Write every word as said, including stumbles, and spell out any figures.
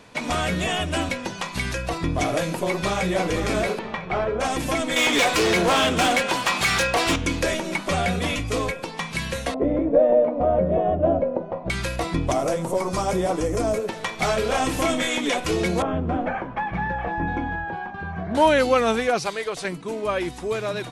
Mañana, para informar y alegrar a la familia cubana, tempranito y de mañana, para informar y alegrar a la familia cubana. Muy buenos días, amigos en Cuba y fuera de